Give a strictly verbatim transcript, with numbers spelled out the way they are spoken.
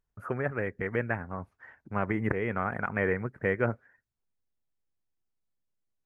Không biết về cái bên đảng không, mà bị như thế thì nó lại nặng nề đến mức thế cơ.